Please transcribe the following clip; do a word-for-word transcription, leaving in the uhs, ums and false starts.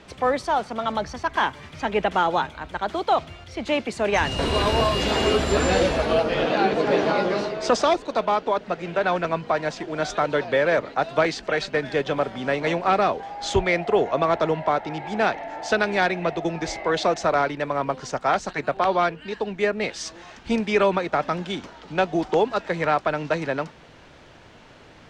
dispersal sa mga magsasaka sa Kidapawan. At nakatutok si J P Soriano. Sa South Cotabato at Maguindanao nangampanya si Una Standard Bearer at Vice President Jejomar Binay ngayong araw. Sumentro ang mga talumpati ni Binay sa nangyaring madugong dispersal sa rally ng mga magsasaka sa Kidapawan nitong Biyernes. Hindi raw maitatanggi na gutom at kahirapan ang dahilan ng